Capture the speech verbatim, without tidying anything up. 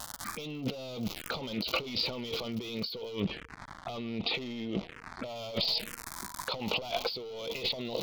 in the comments, please tell me if I'm being sort of um, too uh, complex, or if I'm not